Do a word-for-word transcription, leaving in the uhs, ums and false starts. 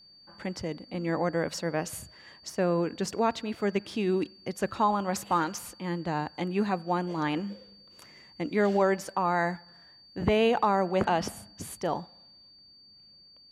printed in your order of service. So just watch me for the cue. It's a call and response, and uh, and you have one line. And your words are, "They are with us still."